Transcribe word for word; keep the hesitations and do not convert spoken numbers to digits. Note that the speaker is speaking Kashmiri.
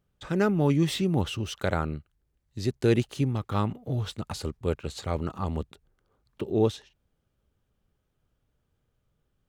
ہنا مویوٗسی محسوس کران زِ تٲریخی مقام اوس نہٕ اصل پٲٹھۍ رژھراونہٕ آمُت تہٕ اوس